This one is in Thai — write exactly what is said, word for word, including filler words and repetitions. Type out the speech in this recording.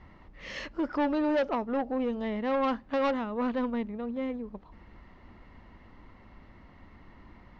คือกูไม่รู้จะตอบลูกกูยังไงถ้าว่าถ้าเขาถามว่าทำไมถึงต้องแยกอยู่กับพ่อ